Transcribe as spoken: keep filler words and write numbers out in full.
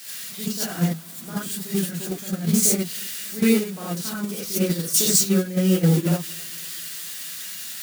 Peter had lunch with Peter and talked to him, and he said, really, by the time we get together, it's just you and me, and we love